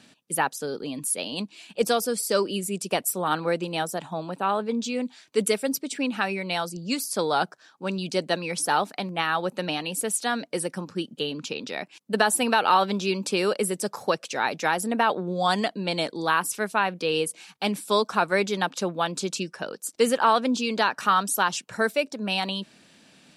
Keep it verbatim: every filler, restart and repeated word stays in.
is absolutely insane. It's also so easy to get salon-worthy nails at home with Olive and June. The difference between how your nails used to look when you did them yourself and now with the Mani system is a complete game changer. The best thing about Olive and June too is it's a quick dry. Dries in about one minute, lasts for five days, and full coverage in up to one to two coats. Visit olive and june dot com slash perfect mani.